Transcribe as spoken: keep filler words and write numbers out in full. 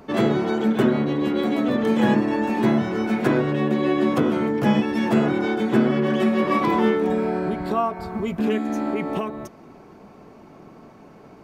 We caught, we kicked, we pucked.